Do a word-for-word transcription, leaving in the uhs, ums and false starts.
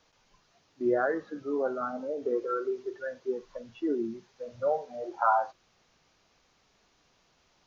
The Irish grew a line ended early in the twentieth century when no male has.